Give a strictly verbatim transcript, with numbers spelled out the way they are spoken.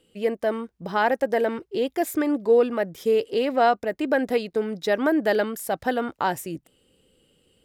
पर्यन्तं भारतदलं एकस्मिन् गोल् मध्ये एव प्रतिबन्धयितुं जर्मन् दलं सफलम् आसीत्।